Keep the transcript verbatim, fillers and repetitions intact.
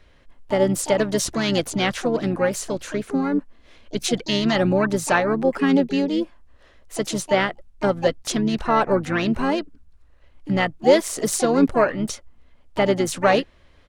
that instead of displaying its natural and graceful tree form, it should aim at a more desirable kind of beauty, such as that of the chimney pot or drain pipe, and that this is so important that it is right